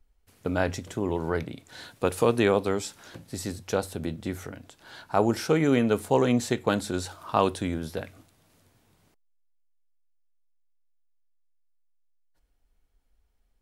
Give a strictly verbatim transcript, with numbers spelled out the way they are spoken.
the magic tool already. But for the others, this is just a bit different. I will show you in the following sequences how to use them.